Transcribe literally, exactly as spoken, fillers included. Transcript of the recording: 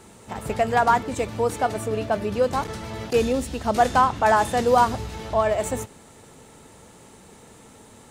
सिकंदराबाद की चेकपोस्ट का वसूली का वीडियो था। के न्यूज़ की खबर का बड़ा असर हुआ और एस एस